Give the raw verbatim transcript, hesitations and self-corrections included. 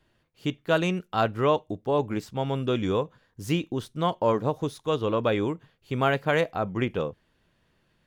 শীতকালীন আৰ্দ্ৰ উপ-গ্ৰীষ্মমণ্ডলীয়, যি উষ্ণ অৰ্ধ-শুষ্ক জলবায়ুৰ সীমাৰেখাৰে আবৃত